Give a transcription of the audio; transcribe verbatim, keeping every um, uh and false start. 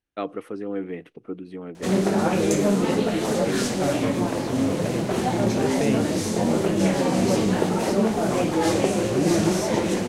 para fazer um evento, para produzir um evento?